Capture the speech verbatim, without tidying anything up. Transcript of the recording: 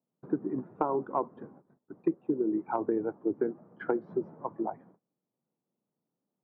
in found objects, particularly how they represent traces of life.